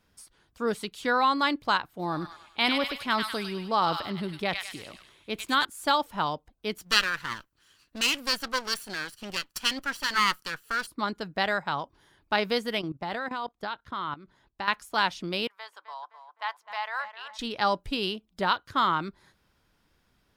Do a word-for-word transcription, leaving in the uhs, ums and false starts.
through a secure online platform and with a counselor you love and who gets you. It's not self-help, it's BetterHelp. Made Visible listeners can get ten percent off their first month of BetterHelp by visiting betterhelp.com backslash made visible. That's better, H E L P dot com